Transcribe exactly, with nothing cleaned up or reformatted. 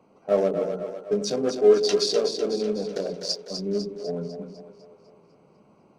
However, then some reports of self-limiting effects on new born people.